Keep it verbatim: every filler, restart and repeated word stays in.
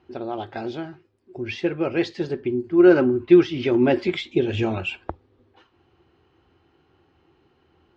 El centre de la casa conserva restes de pintura de motius geomètrics i rajoles.